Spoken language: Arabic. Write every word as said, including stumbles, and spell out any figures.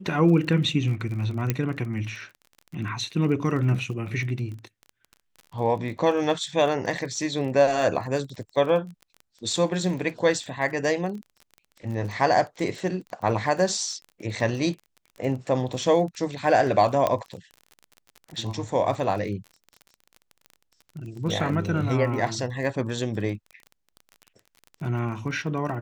أول كام سيزون كده مثلا، بعد كده ما كملش. يعني حسيت إنه بيكرر نفسه بقى، مفيش جديد. هو بيكرر نفسه فعلا آخر سيزون ده، الأحداث بتتكرر. بس هو بريزون بريك كويس في حاجة دايما، إن الحلقة بتقفل على حدث يخليك أنت متشوق تشوف الحلقة اللي بعدها أكتر، عشان اه. تشوف هو قفل على إيه. بص عامة يعني هي دي أنا أحسن حاجة في بريزون بريك. أنا هخش أدور على